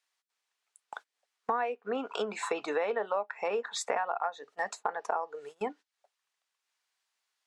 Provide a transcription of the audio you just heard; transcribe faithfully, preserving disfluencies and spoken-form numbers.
Mei ik myn yndividuele lok heger stelle as it nut fan it algemien?